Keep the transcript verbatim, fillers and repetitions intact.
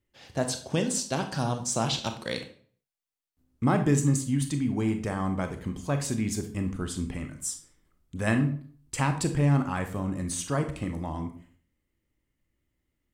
That's quince.com slash upgrade. My business used to be weighed down by the complexities of in-person payments. Then, Tap to Pay on iPhone and Stripe came along